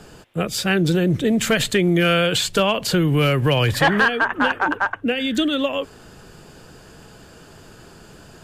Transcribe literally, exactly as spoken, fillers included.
That sounds an in- interesting uh, start to uh, writing. Now, now, now, you've done a lot of...